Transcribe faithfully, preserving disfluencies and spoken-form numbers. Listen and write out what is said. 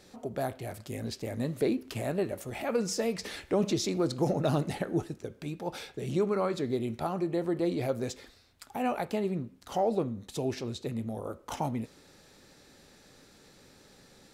Go back to Afghanistan, invade Canada. For heaven's sakes, don't you see what's going on there with the people? The humanoids are getting pounded every day. You have this, I don't, I can't even call them socialist anymore or communist.